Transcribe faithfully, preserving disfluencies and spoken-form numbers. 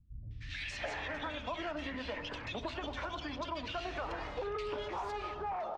세상에 법이라는 게 있는데 무겁게 칼 못들이 못 들어오면 못 잡니까?